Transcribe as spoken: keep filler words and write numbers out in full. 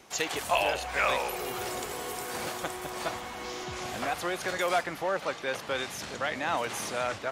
take it. Oh, no. And that's where it's going to go back and forth like this, but it's right now it's uh,